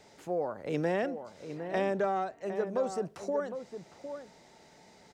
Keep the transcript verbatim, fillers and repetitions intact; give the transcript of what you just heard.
for. Amen? For. Amen. And, uh, and, and the most uh, important, the most important